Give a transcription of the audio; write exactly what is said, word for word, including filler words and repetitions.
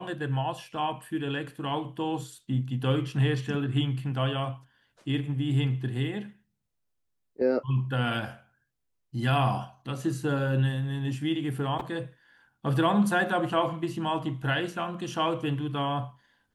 der Maßstab für Elektroautos. Die, die deutschen Hersteller hinken da ja irgendwie hinterher. Ja, Und äh, ja, das ist äh, eine, eine schwierige Frage. Auf der anderen Seite habe ich auch ein bisschen mal die Preise angeschaut. Wenn du da